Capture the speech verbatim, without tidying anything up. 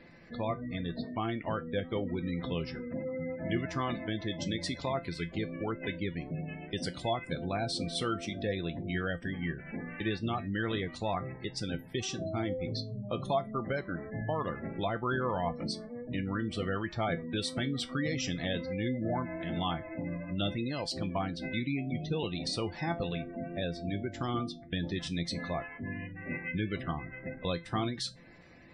clock and its fine Art Deco wooden enclosure. Nuvitron's vintage Nixie clock is a gift worth the giving. It's a clock that lasts and serves you daily, year after year. It is not merely a clock, it's an efficient timepiece. A clock for bedroom, parlor, library, or office. In rooms of every type, this famous creation adds new warmth and life. Nothing else combines beauty and utility so happily as Nuvitron's vintage Nixie clock. Nuvitron, electronics